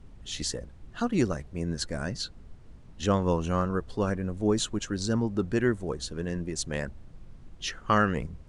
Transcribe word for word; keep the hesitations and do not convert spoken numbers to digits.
she said. "How do you like me in this guise?" Jean Valjean replied in a voice which resembled the bitter voice of an envious man. "Charming.